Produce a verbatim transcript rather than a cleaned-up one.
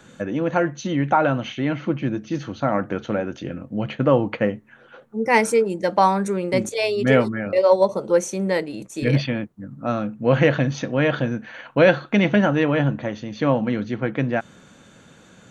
因为它是基于大量的实验数据的基础上而得出来的结论，我觉得 OK。很感谢你的帮助，你的嗯，建议真的没有没有，给了我很多新的理解。行行行，嗯，我也很喜，我也很，我也跟你分享这些，我也很开心，希望我们有机会更加。